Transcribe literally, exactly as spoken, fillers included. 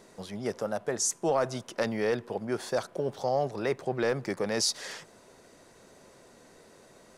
Unis est un appel sporadique annuel pour mieux faire comprendre les problèmes que connaissent